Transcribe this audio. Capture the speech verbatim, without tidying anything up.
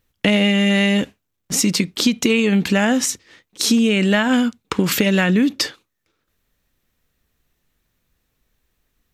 Et si tu quittais une place, qui est là pour faire la lutte?